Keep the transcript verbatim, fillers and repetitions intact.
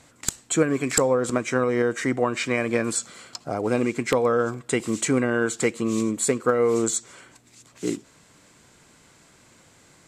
two enemy controllers, as I mentioned earlier, Treeborn Shenanigans, uh, with enemy controller, taking tuners, taking synchros. It,